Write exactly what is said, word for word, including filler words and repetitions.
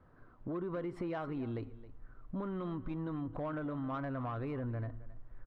ஒரு வரிசையாக இல்லை. முன்னும் பின்னும் கோணலும் மாணலுமாக இருந்தன.